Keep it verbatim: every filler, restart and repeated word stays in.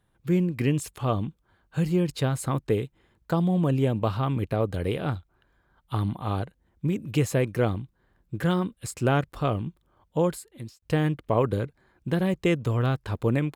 Wingreens farm ᱦᱟᱹᱲᱭᱟᱹᱨ ᱪᱟ ᱥᱟᱣᱛᱮ ᱠᱟᱢᱳᱢᱟᱭᱤᱞ ᱵᱟᱦᱟ ᱢᱮᱴᱟᱣ ᱫᱟᱲᱮᱭᱟᱜᱼᱟ ᱟᱢ ᱟᱨ ᱢᱤᱛᱜᱮᱥᱟᱭ ᱜᱨᱟᱢ, ᱜᱨᱟᱢ ᱥᱞᱟᱨᱨᱯ ᱯᱷᱟᱨᱢ ᱣᱴᱚᱥ ᱤᱱᱥᱴᱮᱱᱰ ᱯᱟᱣᱰᱟᱨ ᱫᱟᱨᱟᱭᱛᱮ ᱫᱚᱲᱦᱟ ᱛᱷᱟᱯᱚᱱᱮᱢ